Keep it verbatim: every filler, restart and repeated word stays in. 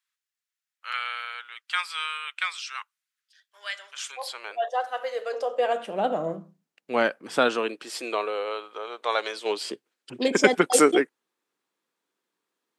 Euh, le quinze juin. Ouais, donc je pense qu'on va déjà attraper des bonnes températures là-bas. Hein. Ouais, ça, j'aurai une piscine dans, le, dans, dans la maison aussi. Mais tu as